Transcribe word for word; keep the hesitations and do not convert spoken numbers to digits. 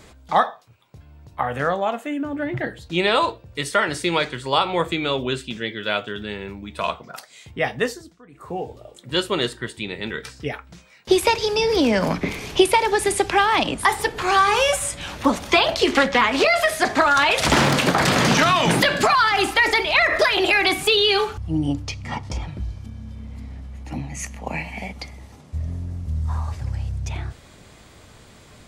Are are there a lot of female drinkers? You know, it's starting to seem like there's a lot more female whiskey drinkers out there than we talk about. Yeah, this is pretty cool though. This one is Christina Hendricks. Yeah. He said he knew you. He said it was a surprise. A surprise? Well, thank you for that. Here's a surprise. Joe! Surprise! There's an airplane here to see you. You need to cut him from his forehead all the way down.